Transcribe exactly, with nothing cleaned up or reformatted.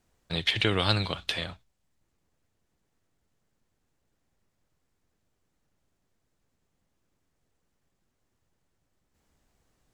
많이 필요로 하는 것 같아요.